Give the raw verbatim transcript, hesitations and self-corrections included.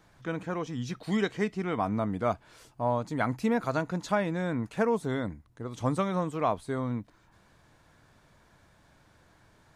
캐롯이 이십구 일에 케이티를 만납니다. 어, 지금 양 팀의 가장 큰 차이는 캐롯은 그래도 전성일 선수를 앞세운